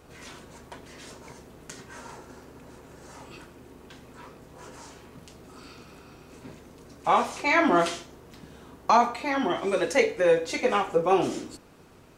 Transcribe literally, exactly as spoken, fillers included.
Off camera, off camera, I'm going to take the chicken off the bones.